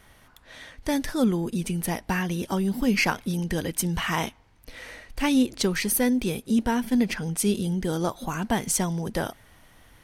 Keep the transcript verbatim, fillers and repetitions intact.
但特鲁已经在巴黎奥运会上赢得了金牌。他以 九十三点一八 分的成绩赢得了滑板项目的